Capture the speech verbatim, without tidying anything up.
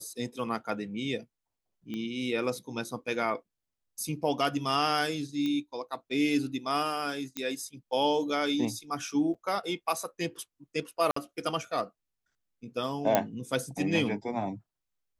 entram na academia e elas começam a pegar, se empolgar demais e colocar peso demais, e aí se empolga e Sim. se machuca e passa tempos, tempos parados porque tá machucado. Então, é, não faz sentido nenhum. Não.